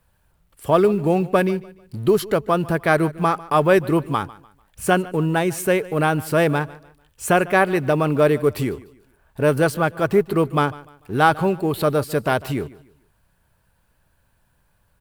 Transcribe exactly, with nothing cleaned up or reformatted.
फलुङगोङ पनि दुष्ट पन्थका रूपमा अवैध रूपमा सन् उन्नाइस सय उनान्सयमा सरकारले दमन गरेको थियो र जसमा कथित रूपमा लाखौँको सदस्यता थियो।